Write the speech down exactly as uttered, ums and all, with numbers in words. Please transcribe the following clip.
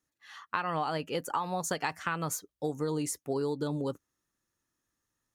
I don't know, like it's almost like I kind of overly spoiled them with